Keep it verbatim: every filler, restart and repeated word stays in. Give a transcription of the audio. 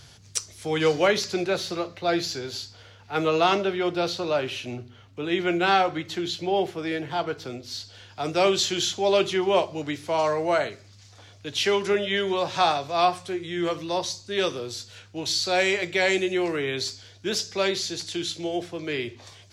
For your waste and desolate places and the land of your desolation will even now be too small for the inhabitants, and those who swallowed you up will be far away. The children you will have after you have lost the others will say again in your ears, this place is too small for me.